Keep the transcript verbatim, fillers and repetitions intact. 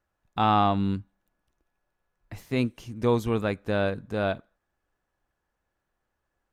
Um, I think those were like the the